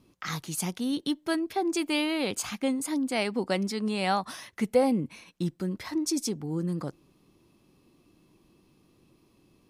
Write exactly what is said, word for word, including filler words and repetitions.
아기자기 이쁜 편지들 작은 상자에 보관 중이에요. 그땐 이쁜 편지지 모으는 것